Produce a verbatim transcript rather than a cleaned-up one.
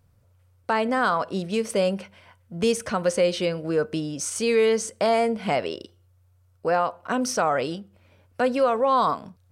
By now, if you think this conversation will be serious and heavy, well, I'm sorry, but you are wrong.